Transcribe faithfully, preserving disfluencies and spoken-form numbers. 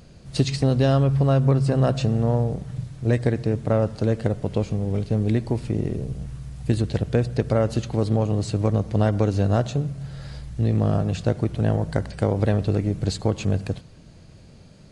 Всички се надяваме по най-бързия начин, но лекарите правят, лекаря по-точно Валентин Великов и физиотерапевтите правят всичко възможно да се върнат по най-бързия начин, но има неща, които няма как така във времето да ги прескочим. Като